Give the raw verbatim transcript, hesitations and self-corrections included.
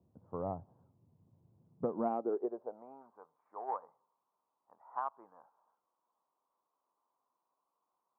for us, but rather it is a means of joy and happiness.